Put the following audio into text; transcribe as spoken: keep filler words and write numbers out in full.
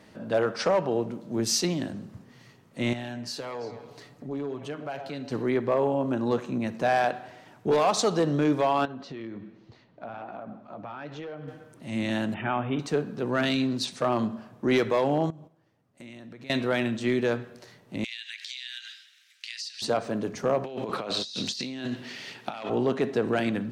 that are troubled with sin. And so we will jump back into Rehoboam and looking at that. We'll also then move on to uh, Abijah and how he took the reins from Rehoboam and began to reign in Judah. And again, gets himself into trouble because of some sin. Uh, we'll look at the reign of